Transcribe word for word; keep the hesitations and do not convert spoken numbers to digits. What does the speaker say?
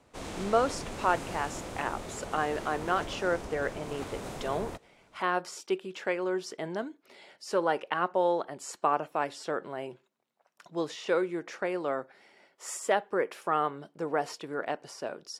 Most podcast apps, I, I'm not sure if there are any that don't have sticky trailers in them. So like Apple and Spotify certainly will show your trailer separate from the rest of your episodes.